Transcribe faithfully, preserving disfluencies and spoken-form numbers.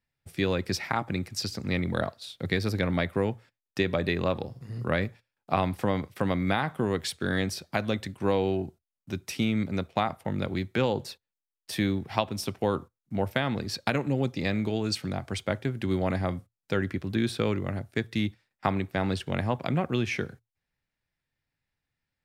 feel like is happening consistently anywhere else. Okay, so it's like on a micro, day by day level, mm-hmm. right? Um, from from a macro experience, I'd like to grow the team and the platform that we've built to help and support more families. I don't know what the end goal is from that perspective. Do we want to have thirty people do so? Do we want to have fifty? How many families do we want to help? I'm not really sure.